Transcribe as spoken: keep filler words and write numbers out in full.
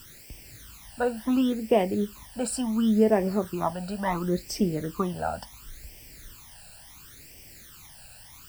Mae flin gen i nes i wir anghofio mynd i mewn i'r tir y gwaelod.